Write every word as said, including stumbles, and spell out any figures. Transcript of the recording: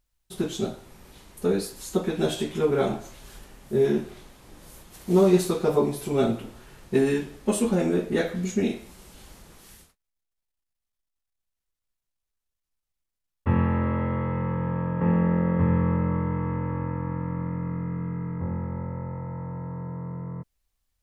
Akustyczna. To jest sto piętnaście kilogramów. No jest to kawał instrumentu. Posłuchajmy, jak brzmi.